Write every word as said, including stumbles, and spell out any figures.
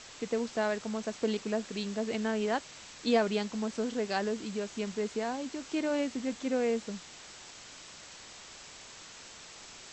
que te gustaba ver como esas películas gringas en Navidad y abrían como esos regalos y yo siempre decía, ay, yo quiero eso, yo quiero eso.